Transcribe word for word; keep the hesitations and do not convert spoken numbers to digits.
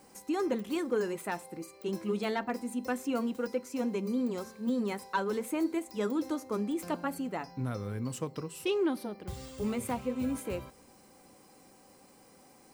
Gestión del riesgo de desastres, que incluyan la participación y protección de niños, niñas, adolescentes y adultos con discapacidad. Nada de nosotros sin nosotros. Un mensaje de UNICEF.